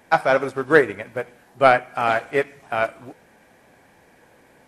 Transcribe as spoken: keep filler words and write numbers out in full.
laugh out of it as we're grading it, but, but uh, it, uh,